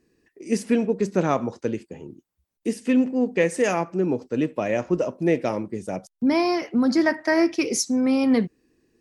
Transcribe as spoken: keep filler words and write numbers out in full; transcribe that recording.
اس film کو کس طرح آپ مختلف کہیں گی؟ اس فلم کو کیسے آپ نے مختلف پایا خود اپنے کام کے حساب سے؟ میں مجھے لگتا ہے کہ اس میں